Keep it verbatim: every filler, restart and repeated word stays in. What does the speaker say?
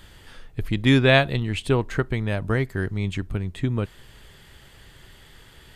If you do that and you're still tripping that breaker, it means you're putting too much